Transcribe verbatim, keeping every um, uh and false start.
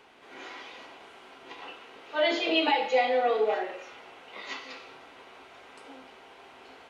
What does she mean by general words?